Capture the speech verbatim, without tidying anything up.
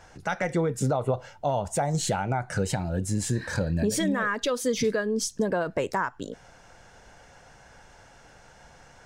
大概就会知道说，哦，三峡那可想而知是可能的。你是拿旧市区跟那个北大比？